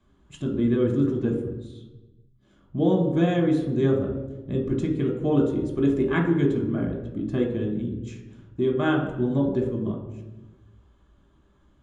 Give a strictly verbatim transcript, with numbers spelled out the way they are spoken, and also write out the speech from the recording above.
Unfortunately, there is little difference. One varies from the other in particular qualities, but if the aggregate of merit be taken in each, the amount will not differ much.